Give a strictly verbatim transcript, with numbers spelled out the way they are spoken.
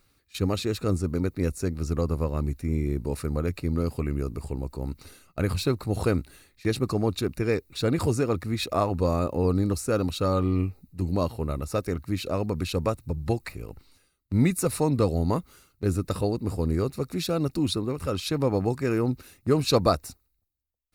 שמה שיש כאן זה באמת מייצג, וזה לא הדבר האמיתי באופן מלא, כי הם לא יכולים להיות בכל מקום. אני חושב כמוכם, שיש מקומות ש... תראה, כשאני חוזר על כביש ארבע, או אני נוסע למשל, דוגמה אחרונה, נסעתי על כביש ארבע בשבת בבוקר, מצפון דרומה, לאיזו תחרות מכוניות, והכביש היה נטוש, אני מדבר לך על שבע בבוקר, יום, יום שבת.